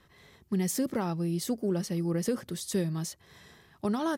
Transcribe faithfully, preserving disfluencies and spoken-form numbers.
mõne sõbra või sugulase juures õhtust söömas, on alati